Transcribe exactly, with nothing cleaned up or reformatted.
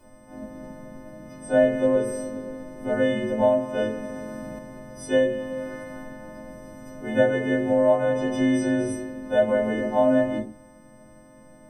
Saint Louis, Marie de Montfort, said, "We never give more honor to Jesus than when we honor Him."